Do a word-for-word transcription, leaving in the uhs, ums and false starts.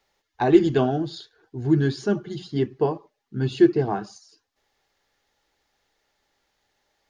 À l'évidence, vous ne simplifiez pas, monsieur Terrasse.